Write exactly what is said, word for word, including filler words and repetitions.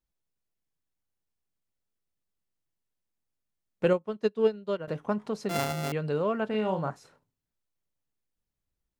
Pero ponte tú en dólares, ¿cuánto sería? ¿Un millón de dólares o más?